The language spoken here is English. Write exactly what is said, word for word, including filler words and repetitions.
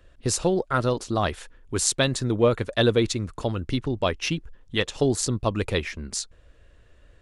His whole adult life was spent in the work of elevating the common people by cheap yet wholesome publications.